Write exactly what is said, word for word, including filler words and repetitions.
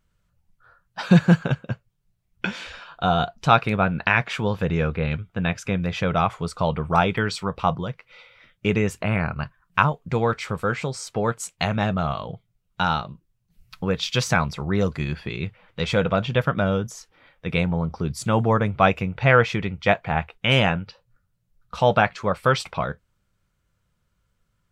uh, talking about an actual video game, the next game they showed off was called Riders Republic. It is an outdoor traversal sports M M O, um, which just sounds real goofy. They showed a bunch of different modes. The game will include snowboarding, biking, parachuting, jetpack, and call back to our first part.